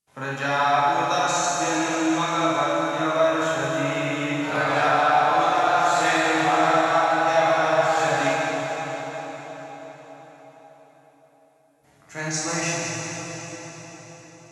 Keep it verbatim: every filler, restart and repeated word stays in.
Translation.